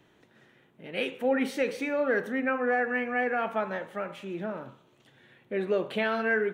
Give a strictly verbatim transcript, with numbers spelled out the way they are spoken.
And eight forty-six, see those are three numbers that rang right off on that front sheet, huh? Here's a little calendar.